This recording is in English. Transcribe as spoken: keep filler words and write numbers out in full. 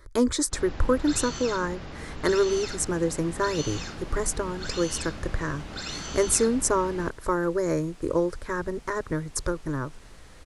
Anxious to report himself alive and relieve his mother's anxiety, he pressed on till he struck the path, and soon saw not far away the old cabin Abner had spoken of.